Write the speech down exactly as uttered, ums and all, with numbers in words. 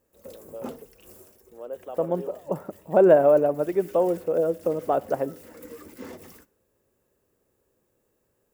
طب ما انت ولا ولا ما تيجي نطول شويه اصلا ونطلع الساحل.